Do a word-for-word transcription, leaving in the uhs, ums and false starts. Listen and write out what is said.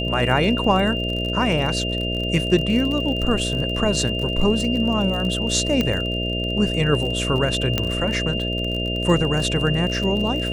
Might I inquire, I asked, if the dear little person at present reposing in my arms will stay there, with intervals for rest and refreshment, for the rest of her natural life?